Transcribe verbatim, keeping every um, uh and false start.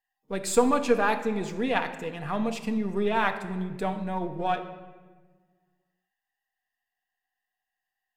Like, so much of acting is reacting, and how much can you react when you don't know what